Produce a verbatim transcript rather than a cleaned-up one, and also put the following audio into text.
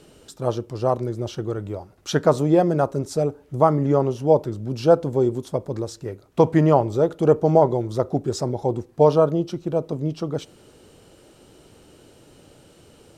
straży pożarnych z naszego regionu. Przekazujemy na ten cel dwa miliony złotych z budżetu województwa podlaskiego. To pieniądze, które pomogą w zakupie samochodów pożarniczych i ratowniczo-gaśniczych.